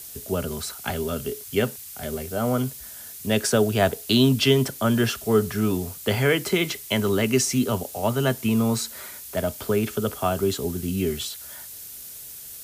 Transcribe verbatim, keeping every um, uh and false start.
recuerdos. I love it. Yep, I like that one. Next up, we have Agent underscore Drew. The heritage and the legacy of all the Latinos that have played for the Padres over the years.